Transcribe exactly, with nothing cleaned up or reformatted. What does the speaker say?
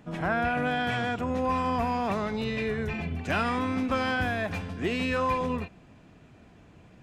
Pirate warn you down by the old